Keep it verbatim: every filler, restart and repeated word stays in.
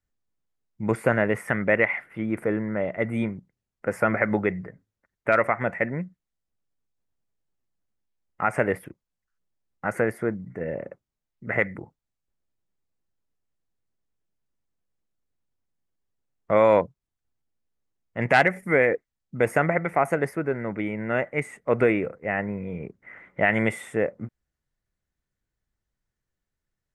بص انا لسه امبارح في فيلم قديم، بس انا بحبه جدا. تعرف احمد حلمي؟ عسل اسود. عسل اسود آه، بحبه. اه، انت عارف آه، بس انا بحب في عسل اسود انه بيناقش قضية يعني. يعني مش